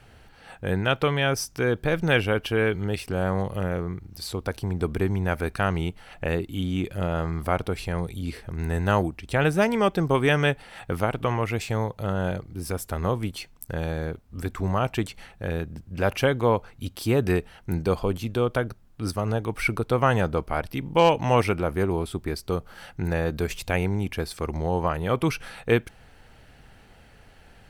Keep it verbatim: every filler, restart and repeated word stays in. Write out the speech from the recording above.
Natomiast pewne rzeczy, myślę, są takimi dobrymi nawykami i warto się ich nauczyć. Ale zanim o tym powiemy, warto może się zastanowić, wytłumaczyć, dlaczego i kiedy dochodzi do tak zwanego przygotowania do partii, bo może dla wielu osób jest to dość tajemnicze sformułowanie. Otóż